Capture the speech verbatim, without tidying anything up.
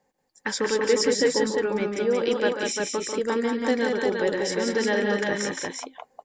A su regreso se comprometió y participó activamente en la recuperación de la democracia.